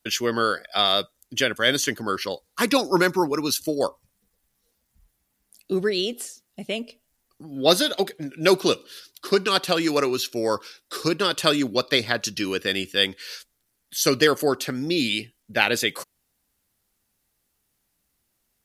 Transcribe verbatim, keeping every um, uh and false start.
Schwimmer, uh, Jennifer Aniston commercial. I don't remember what it was for. Uber Eats, I think. Was it? Okay, no clue. Could not tell you what it was for. Could not tell you what they had to do with anything. So therefore, to me, that is a